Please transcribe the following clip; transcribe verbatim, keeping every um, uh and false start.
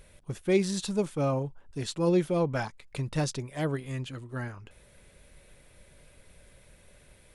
With faces to the foe, they slowly fell back, contesting every inch of ground.